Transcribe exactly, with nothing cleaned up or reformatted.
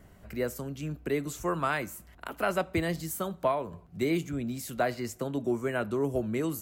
a criação de empregos formais, atrás apenas de São Paulo. Desde o início da gestão do governador Romeu